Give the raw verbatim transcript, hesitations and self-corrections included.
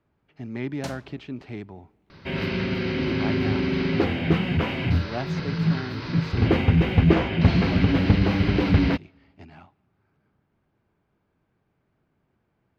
And maybe at our kitchen table, right now, lest they turn to Satan in hell.